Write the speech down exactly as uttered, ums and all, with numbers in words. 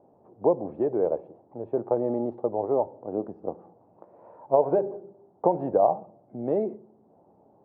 Boisbouvier de R F I. Monsieur le Premier ministre, bonjour. Bonjour Christophe. Alors vous êtes candidat, mais